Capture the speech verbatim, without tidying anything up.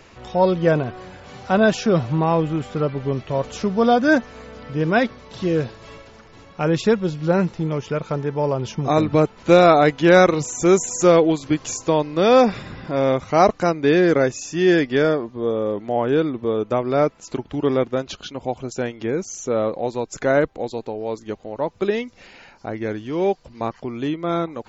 qolgani, ana shu mavzu ustida bugun tortishuv bo'ladi. Demak, Alisher, biz bilan tinglovchilar qanday bog'lanishi mumkin? Albatta, agar siz O'zbekistonni har qanday Rossiyaga moyil davlat strukturalaridan chiqishni xohlasangiz, Ozod Skype, Ozod ovozga qo'ng'iroq qiling. Agar yo'q, ma'qullayman,